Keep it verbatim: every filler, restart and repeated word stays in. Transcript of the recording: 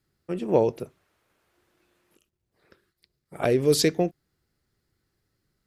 Então, de volta. Aí você